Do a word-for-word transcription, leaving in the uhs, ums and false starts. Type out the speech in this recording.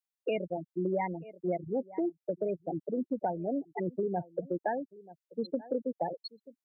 Herbes, lianes i arbustos que creixen principalment en climes tropicals i subtropicals.